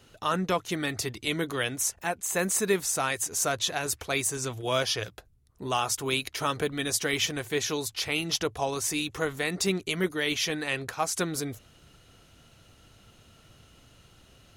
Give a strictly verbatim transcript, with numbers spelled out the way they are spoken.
undocumented immigrants at sensitive sites such as places of worship. Last week, Trump administration officials changed a policy preventing immigration and customs enforcement